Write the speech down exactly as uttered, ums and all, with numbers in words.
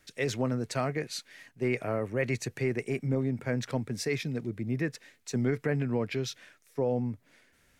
is one of the targets. They are ready to pay the eight million pounds compensation that would be needed to move Brendan Rodgers from